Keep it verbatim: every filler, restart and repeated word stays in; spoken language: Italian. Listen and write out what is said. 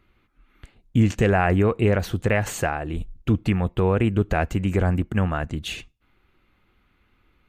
Il telaio era su tre assali, tutti motori dotati di grandi pneumatici.